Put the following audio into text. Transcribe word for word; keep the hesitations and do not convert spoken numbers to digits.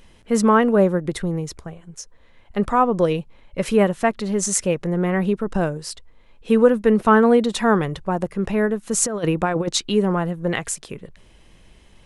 His mind wavered between these plans, and probably, if he had effected his escape in the manner he proposed, he would have been finally determined by the comparative facility by which either might have been executed.